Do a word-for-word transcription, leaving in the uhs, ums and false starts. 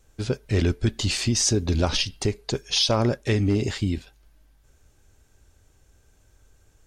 Rive est le petit-fils de l'architecte Charles-Aimé Rive.